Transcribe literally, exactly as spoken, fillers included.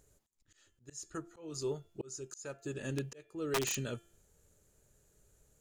This proposal was accepted and a declaration of